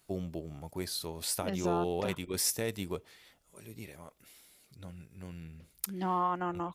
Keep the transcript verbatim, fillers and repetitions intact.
boom boom, questo stadio Esatto. etico estetico, voglio dire, ma non, non- No, no, non- no,